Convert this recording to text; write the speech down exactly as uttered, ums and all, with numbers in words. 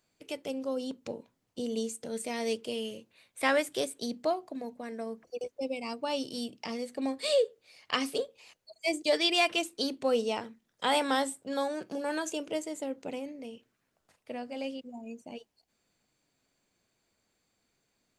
que tengo hipo y listo, o sea, de que, ¿sabes qué es hipo? Como cuando quieres beber agua y y haces como así. Entonces, yo diría que es hipo y ya. Además, no, uno no siempre se sorprende. Creo que elegiría esa. Y